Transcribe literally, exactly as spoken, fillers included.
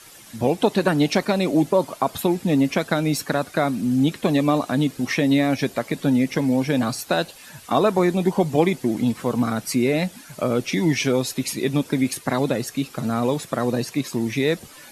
Bol to teda nečakaný útok, absolútne nečakaný, skrátka nikto nemal ani tušenia, že takéto niečo môže nastať, alebo jednoducho boli tu informácie, či už z tých jednotlivých spravodajských kanálov, spravodajských služieb,